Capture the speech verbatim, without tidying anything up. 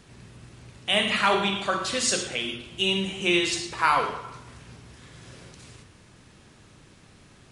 and how we participate in his power.